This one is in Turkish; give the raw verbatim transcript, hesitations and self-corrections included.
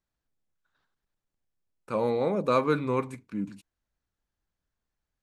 Tamam ama daha böyle Nordik bir ülke.